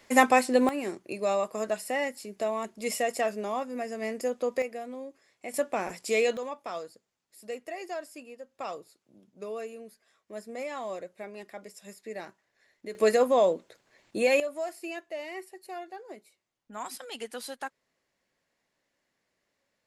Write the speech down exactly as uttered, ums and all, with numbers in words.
na parte da manhã, igual eu acordo às sete, então a- de sete às nove, mais ou menos, eu tô pegando essa parte. E aí eu dou uma pausa. Estudei três horas seguidas, pauso. Dou aí uns, umas meia hora pra minha cabeça respirar. Depois eu volto. E aí eu vou assim até sete horas da noite. Nossa, amiga, então você tá